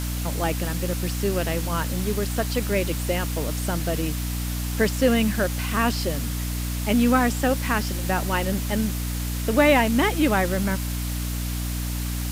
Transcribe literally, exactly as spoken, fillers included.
don't like, and I'm going to pursue what I want. And you were such a great example of somebody pursuing her passion. And you are so passionate about wine. And, and the way I met you, I remember